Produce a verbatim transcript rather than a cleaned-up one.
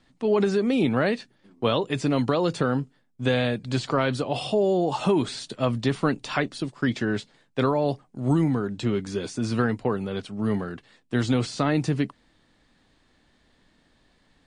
But what does it mean, right? Well, it's an umbrella term that describes a whole host of different types of creatures that are all rumored to exist. This is very important that it's rumored. There's no scientific